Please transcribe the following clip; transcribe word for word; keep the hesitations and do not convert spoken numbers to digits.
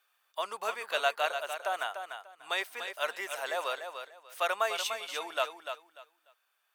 अनुभवी कलाकार असताना मैफिल अर्धी झाल्यावर फरमाईशी येऊ लागू.